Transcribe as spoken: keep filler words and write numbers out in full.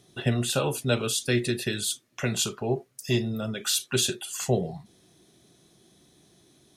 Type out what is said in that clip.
himself never stated his principle in an explicit form.